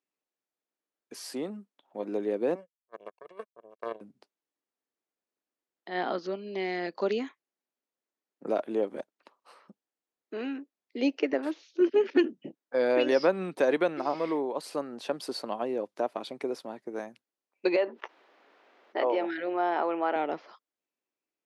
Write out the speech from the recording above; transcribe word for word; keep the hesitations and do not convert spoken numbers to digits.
الصين والّا اليابان والّا كوريا والّا تايلاند؟ آآ أظن كوريا. لأ اليابان. إمم، ليه كده بس؟ آآ ماشي. اليابان تقريبًا عملوا أصلًا شمس صناعية وبتاع، فعشان كده اسمها كده يعني. بجد؟ لأ دي آه. معلومة أول مرّة أعرفها.